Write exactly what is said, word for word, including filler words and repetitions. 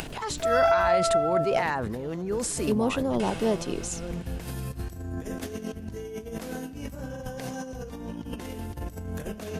Cast your eyes toward the avenue and you'll see emotional one. Liabilities.